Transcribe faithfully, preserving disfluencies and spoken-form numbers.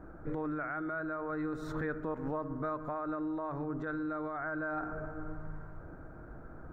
العمل ويسخط الرب. قال الله جل وعلا: